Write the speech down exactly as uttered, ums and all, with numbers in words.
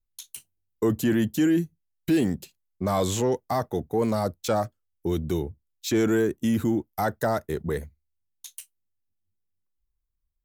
Okirikiri pink n'azụ akụkụ na-acha odo chere ihu aka ekpe.